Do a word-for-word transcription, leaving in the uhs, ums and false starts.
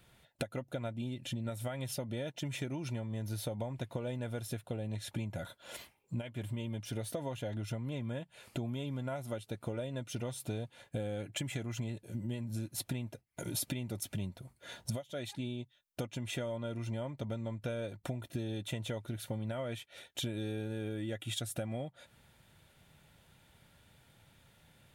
ta kropka nad i, czyli nazwanie sobie, czym się różnią między sobą te kolejne wersje w kolejnych sprintach. Najpierw miejmy przyrostowość, a jak już ją miejmy, to umiejmy nazwać te kolejne przyrosty, e, czym się różni między sprint, sprint od sprintu. Zwłaszcza jeśli to, czym się one różnią, to będą te punkty cięcia, o których wspominałeś, czy e, jakiś czas temu.